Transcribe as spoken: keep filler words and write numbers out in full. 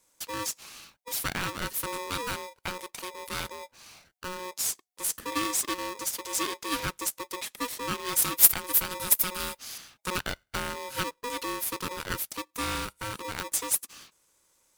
die vor allem auch von den Männern angetrieben werden. Und das Coole ist eben, dass du diese Idee hattest mit den Sprüchen, wenn du selbst angefangen hast, deine, deine ähm, Hemden, die du für deine Auftritte äh, immer anziehst,